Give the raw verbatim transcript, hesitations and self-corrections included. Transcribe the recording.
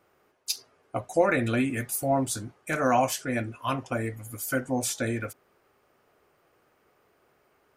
Accordingly, it forms an inter-Austrian enclave of the federal state of